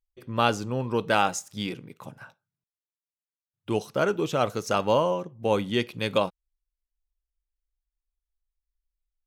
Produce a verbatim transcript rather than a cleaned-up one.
مظنون رو دستگیر میکنن. دختر دوچرخه سوار با یک نگاه